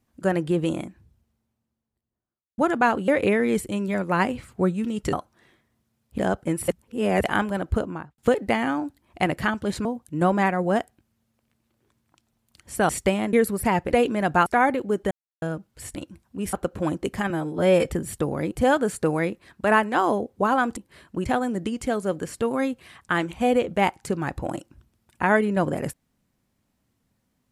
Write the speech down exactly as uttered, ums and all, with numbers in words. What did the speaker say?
going to give in? What about your areas in your life where you need to get up and say, yeah, I'm going to put my foot down and accomplish more no matter what? So stand, here's what's happened. Statement about started with the uh, sting. We saw the point that kind of led to the story. Tell the story. But I know while I'm t- we telling the details of the story, I'm headed back to my point. I already know that. It's